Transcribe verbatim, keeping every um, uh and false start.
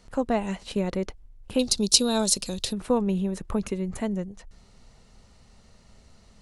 Colbert, she added, came to me two hours ago to inform me he was appointed intendant.